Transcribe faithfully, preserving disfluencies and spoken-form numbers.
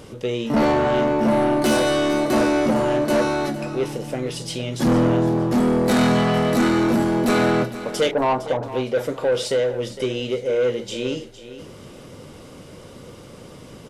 B nine, nine, nine, nine, wait for the fingers to change. We're taking on something completely different. Course set was D to A to G.